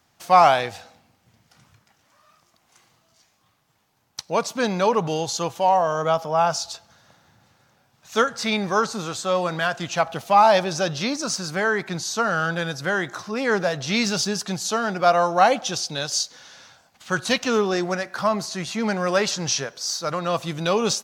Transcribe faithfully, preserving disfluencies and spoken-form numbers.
five. What's been notable so far about the last thirteen verses or so in Matthew chapter five is that Jesus is very concerned, and it's very clear that Jesus is concerned about our righteousness, particularly when it comes to human relationships. I don't know if you've noticed